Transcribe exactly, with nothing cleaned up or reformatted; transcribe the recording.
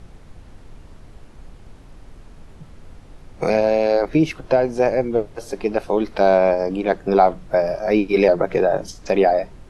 آه، مفيش، كنت قاعد زهقان بس كده، فقلت اجيلك نلعب آه، اي لعبة كده سريعة يعني.